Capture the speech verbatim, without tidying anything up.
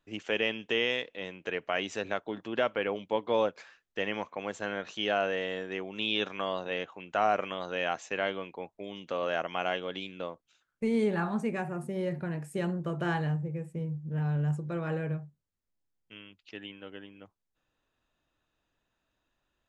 diferente entre países la cultura, pero un poco tenemos como esa energía de, de unirnos, de juntarnos, de hacer algo en conjunto, de armar algo lindo. Sí, la música es así, es conexión total, así que sí, la, la super valoro. Mm, qué lindo, qué lindo.